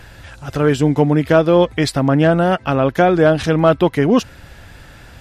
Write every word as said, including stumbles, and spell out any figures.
A través de un comunicado esta mañana, al alcalde Ángel Mato, que busca